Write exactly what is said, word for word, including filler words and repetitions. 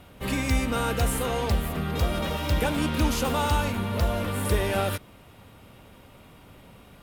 כי עד הסוף גם יפלו שמיים